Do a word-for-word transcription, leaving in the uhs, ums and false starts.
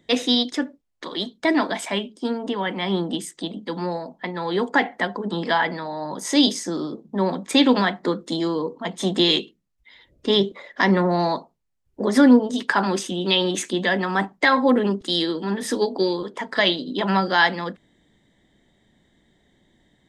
私、ちょっと行ったのが最近ではないんですけれども、あの、良かった国が、あの、スイスのツェルマットっていう街で、で、あの、ご存知かもしれないんですけど、あの、マッターホルンっていうものすごく高い山が、あの、